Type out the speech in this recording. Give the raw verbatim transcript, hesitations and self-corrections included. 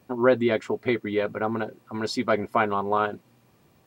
read the actual paper yet, but I'm gonna I'm gonna see if I can find it online.